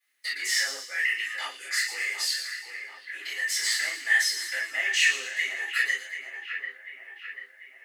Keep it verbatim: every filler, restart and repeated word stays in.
to be celebrated in public squares. He didn't suspend masses, but made sure that people couldn't